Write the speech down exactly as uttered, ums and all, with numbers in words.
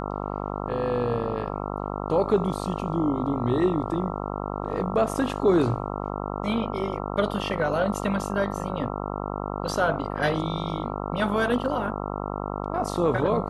é, Toca do Sítio do, do Meio, tem é bastante coisa. Sim, e pra tu chegar lá, antes tem uma cidadezinha, tu sabe? Aí minha avó era de lá. Ah, sua avó, cara?